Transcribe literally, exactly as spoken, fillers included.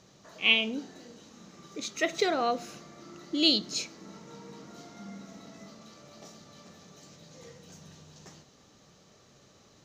and structure of leech.